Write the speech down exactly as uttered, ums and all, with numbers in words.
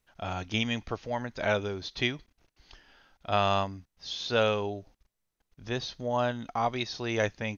uh, gaming performance out of those two. Um, so this one, obviously, I think